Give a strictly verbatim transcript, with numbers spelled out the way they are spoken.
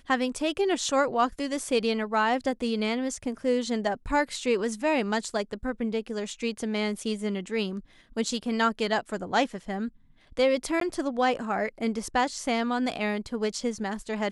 Having taken a short walk through the city and arrived at the unanimous conclusion that Park Street was very much like the perpendicular streets a man sees in a dream, which he cannot get up for the life of him, they returned to the White Hart and dispatched Sam on the errand to which his master had